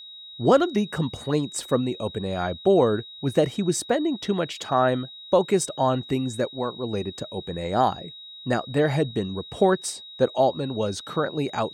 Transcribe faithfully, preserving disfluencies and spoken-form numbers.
One of the complaints from the OpenAI board was that he was spending too much time focused on things that weren't related to OpenAI. Now, there had been reports that Altman was currently out